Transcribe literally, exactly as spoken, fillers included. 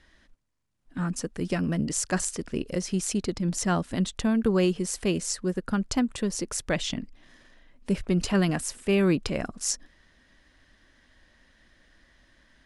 answered the young man disgustedly as he seated himself and turned away his face with a contemptuous expression. "They've been telling us fairy tales."